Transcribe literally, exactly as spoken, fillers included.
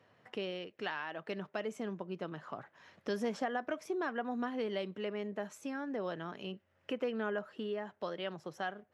que, claro, que nos parecen un poquito mejor. Entonces ya la próxima hablamos más de la implementación de, bueno, y qué tecnologías podríamos usar